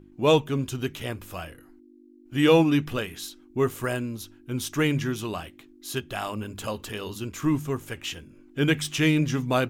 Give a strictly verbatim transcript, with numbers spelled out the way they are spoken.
Welcome to the campfire, the only place where friends and strangers alike sit down and tell tales in truth or fiction. In exchange of my